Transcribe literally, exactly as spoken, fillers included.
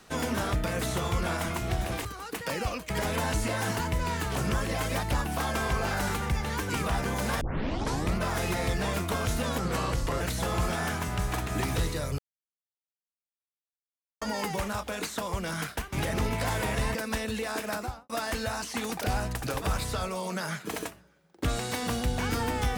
Una persona, però il que gràcia, no hi havia cap farola, i va donar un ball en el cos d'una persona, li deien molt bona persona, i en un carrer que més li agradava en la ciutat de Barcelona.